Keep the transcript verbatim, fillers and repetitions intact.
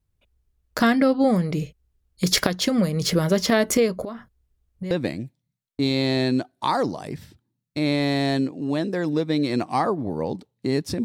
kandi obundi ekika kimwe nikibanza kyateekwa living in our life, and when they're living in our world, it's